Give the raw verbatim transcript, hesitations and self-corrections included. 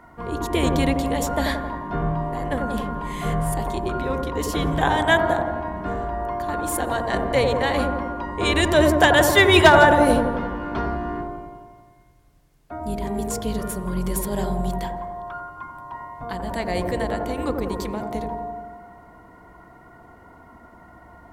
生きていける気がした。なのに先に病気で死んだあなた。神様なんていない。いるとしたら趣味が悪い。睨みつけるつもりで空を見た。あなたが行くなら天国に決まってる。